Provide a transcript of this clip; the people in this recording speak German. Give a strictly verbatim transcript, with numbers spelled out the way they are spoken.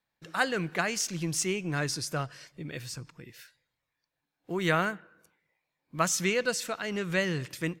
Mit allem geistlichen Segen heißt es da im Epheserbrief. Oh ja, was wäre das für eine Welt, wenn